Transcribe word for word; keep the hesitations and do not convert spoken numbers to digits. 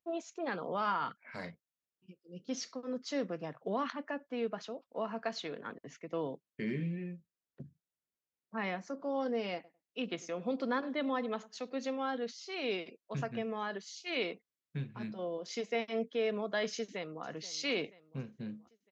に好きなのは、はい。えっと、メキシコの中部にあるオアハカっていう場所、オアハカ州なんですけど、ええ。はい、あそこね、いいですよ。ほんと何でもあります。食事もあるし、おうんうん。酒もあるし、うんうん。あと自然系も大自然もあるし、うんうん。